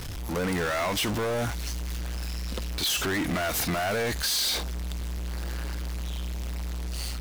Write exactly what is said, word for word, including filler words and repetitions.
linear algebra, discrete mathematics,